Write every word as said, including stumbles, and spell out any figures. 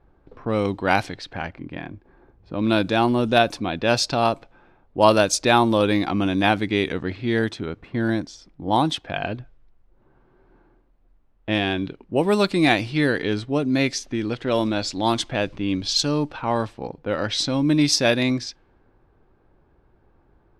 Pro graphics pack again. So I'm going to download that to my desktop. While that's downloading, I'm going to navigate over here to Appearance Launchpad. And what we're looking at here is what makes the Lifter L M S Launchpad theme so powerful. There are so many settings.